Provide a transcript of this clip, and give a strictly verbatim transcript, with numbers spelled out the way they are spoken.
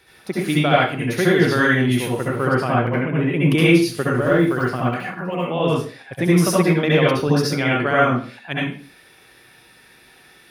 take feedback, and the trigger is very unusual for the first time. When, when it engaged for the very first time, I can't remember what it was. I think it was something that maybe I was pulling something out of the ground. And